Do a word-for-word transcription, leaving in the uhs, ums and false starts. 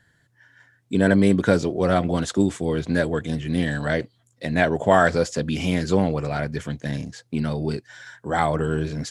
You know what I mean? Because what I'm going to school for is network engineering, right? And that requires us to be hands-on with a lot of different things, you know, with routers and